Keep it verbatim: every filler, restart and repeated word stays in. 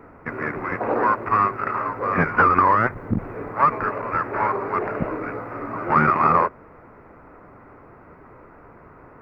Midway four positive. Is everything all right? Wonderful. They're both with us. Well, I don't